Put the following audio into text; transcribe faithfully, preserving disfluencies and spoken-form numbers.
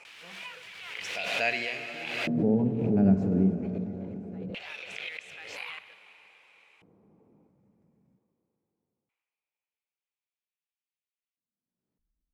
Estataria con la gasolina.